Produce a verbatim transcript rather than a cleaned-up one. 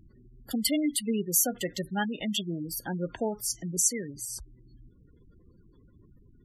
continued to be the subject of many interviews and reports in the series.